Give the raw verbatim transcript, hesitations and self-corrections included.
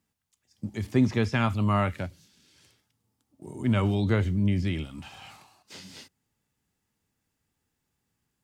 if things go south in America, you know, we'll go to New Zealand.